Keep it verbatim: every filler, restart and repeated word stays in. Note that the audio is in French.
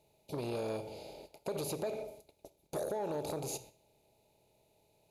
Mais euh, en fait, je sais pas pourquoi on est en train de